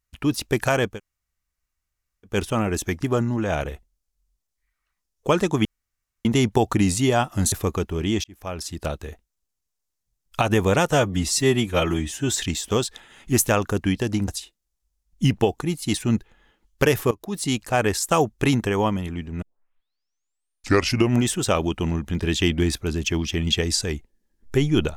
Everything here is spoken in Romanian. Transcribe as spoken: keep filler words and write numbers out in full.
virtuți pe care persoana respectivă nu le are. Cu alte cuvinte, ipocrizia înseamnă făcătorie și falsitate. Adevărata biserică a lui Iisus Hristos este alcătuită din ți. Ipocriții sunt prefăcuții care stau printre oamenii lui Dumnezeu. Chiar și Domnul Iisus a avut unul printre cei doisprezece ucenici ai săi, pe Iuda.